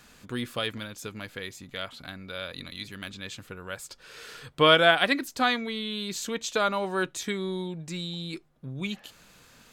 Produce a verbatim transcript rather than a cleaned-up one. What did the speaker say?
Brief five minutes of my face you got, and uh, you know, use your imagination for the rest. But uh, I think it's time we switched on over to the week